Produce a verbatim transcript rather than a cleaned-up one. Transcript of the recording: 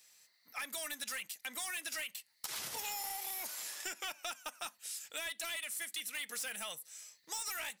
I'm going in the drink! I'm going in the drink! Oh! I died at fifty-three percent health! Mother